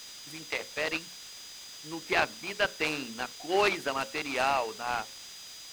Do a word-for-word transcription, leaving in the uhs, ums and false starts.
interferem no que a vida tem, na coisa material, na,